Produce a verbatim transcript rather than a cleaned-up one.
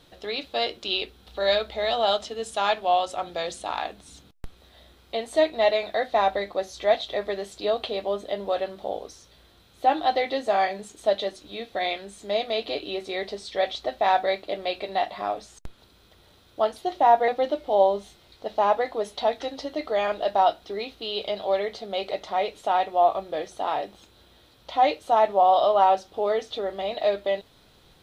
A three foot deep furrow parallel to the side walls on both sides. Insect netting or fabric was stretched over the steel cables and wooden poles. Some other designs, such as U-frames, may make it easier to stretch the fabric and make a net house. Once the fabric over the poles, the fabric was tucked into the ground about three feet in order to make a tight sidewall on both sides. Tight sidewall allows pores to remain open